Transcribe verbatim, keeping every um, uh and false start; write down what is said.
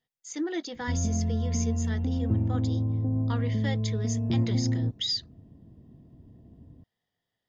Similar devices for use inside the human body are referred to as endoscopes.